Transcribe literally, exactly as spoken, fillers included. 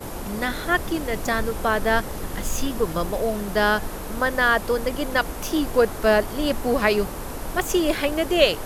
ꯅꯍꯥꯛꯀꯤ ꯅꯆꯥꯅꯨꯄꯥꯗ ꯑꯁꯤꯒꯨꯝꯕ ꯃꯑꯣꯡꯗ ꯃꯅꯥꯇꯣꯟꯗꯒꯤ ꯅꯞꯊꯤ ꯀꯣꯠꯄ ꯂꯦꯞꯄꯨ ꯍꯥꯏꯌꯨ꯫ ꯃꯁꯤ ꯍꯩꯅꯗꯦ꯫